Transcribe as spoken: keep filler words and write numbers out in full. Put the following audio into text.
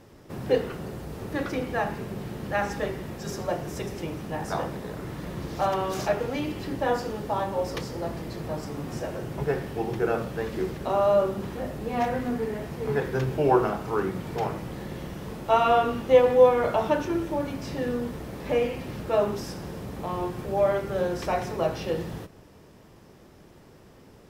fifteenth NASFIC to select the sixteenth NASFIC. Oh, yeah. um, I believe two thousand five also selected two thousand seven. Okay, we'll look it up. Thank you. Um, yeah, I remember that too. Okay, then four, not three. Go on. Um, there were one hundred forty-two paid votes um, for the site selection.